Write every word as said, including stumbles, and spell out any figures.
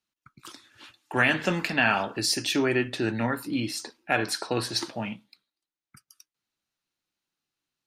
Grantham Canal is situated to the north-east at its closest point.